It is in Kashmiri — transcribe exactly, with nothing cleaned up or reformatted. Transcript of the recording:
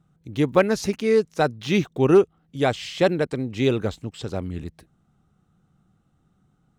گِبونس ہیٚکہِ ژتجی کُرٕ یا شیٚن رٮ۪تن جیل گژھنُک سزا میٖلِتھ ۔